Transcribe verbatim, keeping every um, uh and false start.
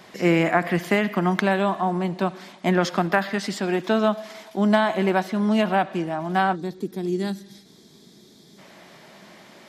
eh, a crecer con un claro aumento en los contagios y, sobre todo, una elevación muy rápida, una verticalidad